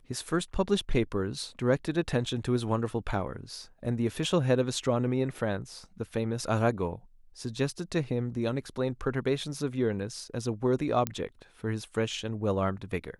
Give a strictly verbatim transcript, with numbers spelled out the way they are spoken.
His first published papers directed attention to his wonderful powers, and the official head of astronomy in France, the famous Arago, suggested to him the unexplained perturbations of Uranus as a worthy object for his fresh and well-armed vigor.